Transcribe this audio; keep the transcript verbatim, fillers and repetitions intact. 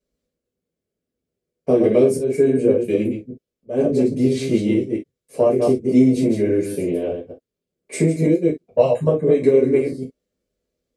Kanka ben sana şöyle bir cevap vereyim. Bence bir şeyi fark ettiğin için görürsün ya. Çünkü bakmak ve görmek